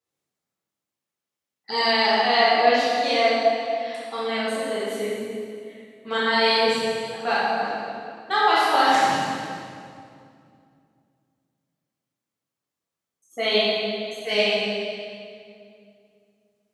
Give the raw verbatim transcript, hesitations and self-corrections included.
É, é, eu acho que é um negócio desse. Mas va va não, pode falar. Sei, sei.